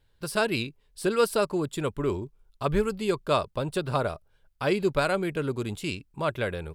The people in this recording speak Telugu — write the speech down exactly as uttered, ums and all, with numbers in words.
గతసారి సిల్వస్సాకు వచ్చినప్పుడు అభివృద్ధి యొక్క పంచధార ఐదు పారామీటర్లు గురించి మాట్లాడాను.